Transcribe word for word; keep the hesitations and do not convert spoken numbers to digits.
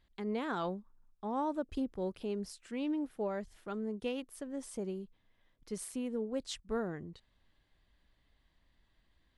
And now all the people came streaming forth from the gates of the city to see the witch burned.